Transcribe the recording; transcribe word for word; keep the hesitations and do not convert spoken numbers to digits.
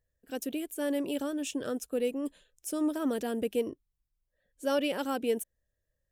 gratuliert seinem iranischen Amtskollegen zum Ramadan-Beginn. Saudi-Arabiens